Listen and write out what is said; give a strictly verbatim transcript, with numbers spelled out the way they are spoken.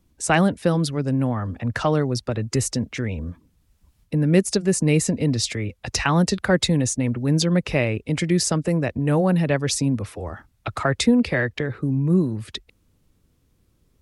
Silent films were the norm, and color was but a distant dream. In the midst of this nascent industry, a talented cartoonist named Winsor McCay introduced something that no one had ever seen before, a cartoon character who moved